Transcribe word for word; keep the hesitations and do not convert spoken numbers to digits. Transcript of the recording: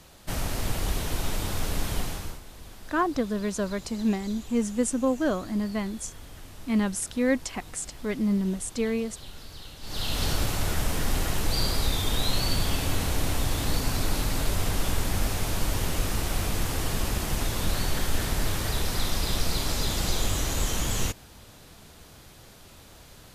God delivers over to men his visible will in events, an obscure text written in a mysterious